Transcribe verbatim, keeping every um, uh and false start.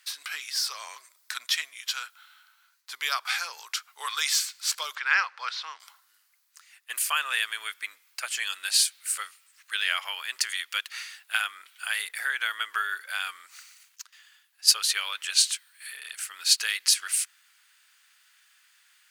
in peace are continue to to be upheld, or at least spoken out by some. And finally, I mean, we've been touching on this for really our whole interview, but um, I heard, I remember um, a sociologist from the States ref-